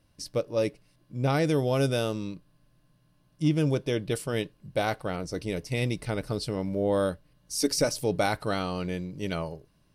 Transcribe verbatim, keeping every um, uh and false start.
but like neither one of them, even with their different backgrounds, like, you know, Tandy kind of comes from a more successful background and, you know,